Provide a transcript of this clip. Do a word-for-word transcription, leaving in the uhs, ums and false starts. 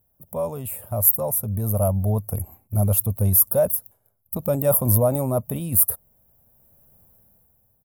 Палыч остался без работы. Надо что-то искать. Тут Андяхан звонил на прииск.